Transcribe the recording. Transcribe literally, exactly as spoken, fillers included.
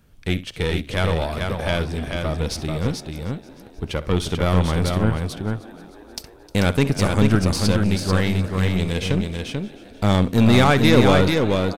H K catalog that has M P five S D in it, which I post about on my Instagram. And I think it's yeah, one hundred seventy grain ammunition. Um, and the um, idea, and the was, idea was